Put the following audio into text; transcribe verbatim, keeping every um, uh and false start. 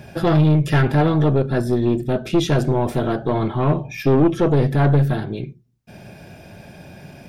خواهیم کمتر آن را بپذیرید و پیش از موافقت با آنها شروط را بهتر بفهمیم.